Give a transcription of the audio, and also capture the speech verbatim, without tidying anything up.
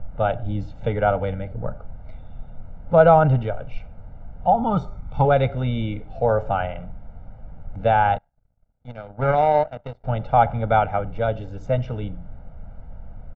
but he's figured out a way to make it work. But on to Judge. Almost poetically horrifying that, you know, we're all at this point talking about how Judge is essentially